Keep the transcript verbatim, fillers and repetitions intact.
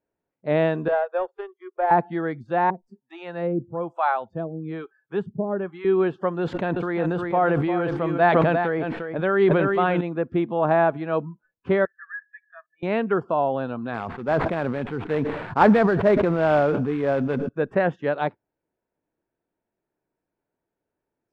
And uh, they'll send you back your exact D N A profile telling you this part of you is from this country and this part of you is from that country. And they're even finding that people have, you know, characteristics of Neanderthal in them now. So that's kind of interesting. I've never taken the the uh, the, the test yet. I